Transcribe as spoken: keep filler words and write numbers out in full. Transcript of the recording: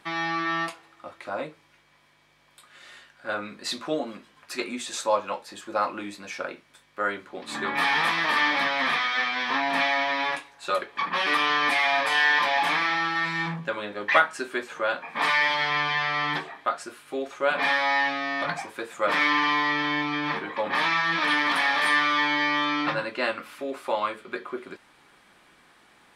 Okay. Um, it's important to get used to sliding octaves without losing the shape. Very important skill. So, then we're going to go back to the fifth fret, back to the fourth fret, back to the fifth fret, and then again four five, a bit quicker.